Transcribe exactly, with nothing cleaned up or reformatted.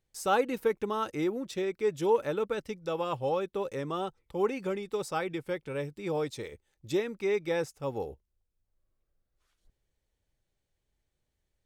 Side ઇફેક્ટમાં એવું છે કે જો ઍલોપેથિક દવા હોય તો એમાં થોડી ઘણી તો સાઇડ ઇફેક્ટ રહેતી હોય છે જેમ કે ગૅસ થવો.